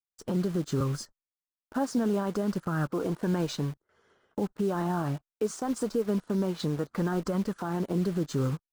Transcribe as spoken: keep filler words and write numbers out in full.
individuals. Personally identifiable information, or P I I, is sensitive information that can identify an individual.